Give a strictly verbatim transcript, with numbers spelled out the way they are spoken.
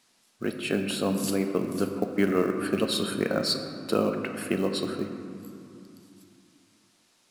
Richardson labeled the popular philosophy as "dirt philosophy".